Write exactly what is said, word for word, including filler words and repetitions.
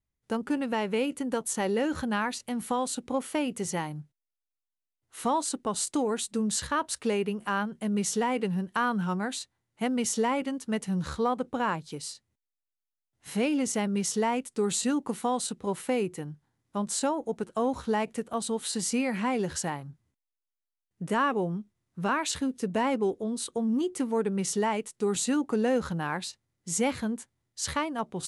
dan kunnen wij weten dat zij leugenaars en valse profeten zijn. Valse pastoors doen schaapskleding aan en misleiden hun aanhangers, hen misleidend met hun gladde praatjes. Velen zijn misleid door zulke valse profeten, want zo op het oog lijkt het alsof ze zeer heilig zijn. Daarom waarschuwt de Bijbel ons om niet te worden misleid door zulke leugenaars, zeggend: schijnapostel